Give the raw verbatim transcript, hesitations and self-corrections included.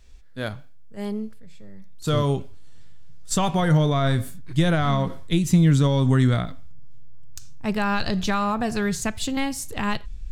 Yeah. Then for sure. So, softball your whole life. Get out. eighteen years old. Where are you at? I got a job as a receptionist at